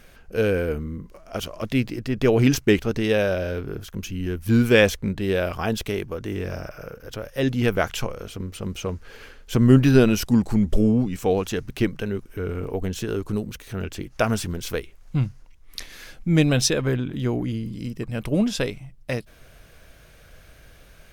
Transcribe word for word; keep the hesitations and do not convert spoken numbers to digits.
Øhm, altså, og det, det, det er over hele spektret. Det er, skal man sige, hvidvasken, det er regnskaber, det er altså alle de her værktøjer, som, som, som, som myndighederne skulle kunne bruge i forhold til at bekæmpe den øh, organiserede økonomiske kriminalitet. Der er man simpelthen svag. Hmm. Men man ser vel jo i, i den her dronesag, at